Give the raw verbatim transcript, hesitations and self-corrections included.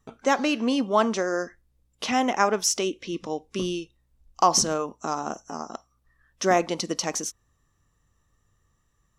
that made me wonder, can out-of-state people be also uh, uh, dragged into the Texas?